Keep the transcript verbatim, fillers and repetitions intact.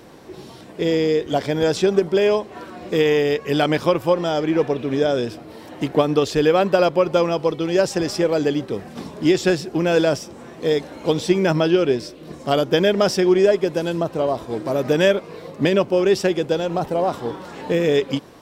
Eh, la generación de empleo eh, es la mejor forma de abrir oportunidades. Y cuando se levanta la puerta de una oportunidad se le cierra el delito. Y esa es una de las eh, consignas mayores. Para tener más seguridad hay que tener más trabajo. Para tener menos pobreza hay que tener más trabajo. Eh, y